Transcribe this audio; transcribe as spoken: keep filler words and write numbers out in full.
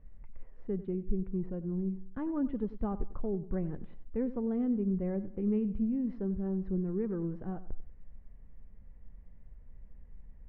said J. Pinkney suddenly. "I want you to stop at Cold Branch. There's a landing there that they made to use sometimes when the river was up."